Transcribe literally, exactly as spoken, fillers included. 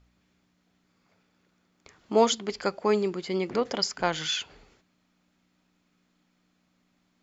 может быть какой нибудь анекдот расскажешь